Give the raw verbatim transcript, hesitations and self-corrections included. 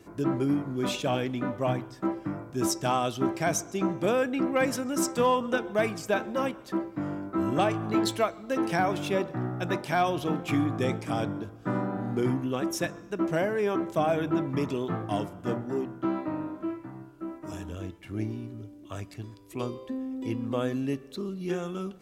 The moon was shining bright, the stars were casting burning rays on the storm that raged that night. Lightning struck the cowshed, and the cows all chewed their cud. Moonlight set the prairie on fire in the middle of the wood. When I dream I can float in my little yellow